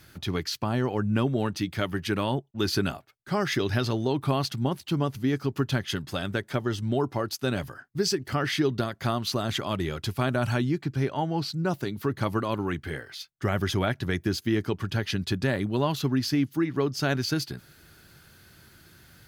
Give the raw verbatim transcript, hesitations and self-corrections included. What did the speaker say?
To expire or no warranty coverage at all? Listen up. CarShield has a low-cost month-to-month vehicle protection plan that covers more parts than ever. Visit carshield.com slash audio to find out how you could pay almost nothing for covered auto repairs. Drivers who activate this vehicle protection today will also receive free roadside assistance.